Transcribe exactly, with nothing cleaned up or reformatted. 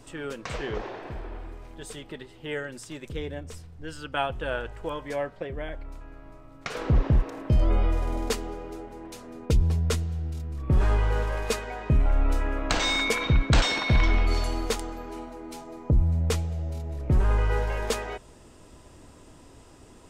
two and two, just so you could hear and see the cadence. This is about a twelve yard plate rack.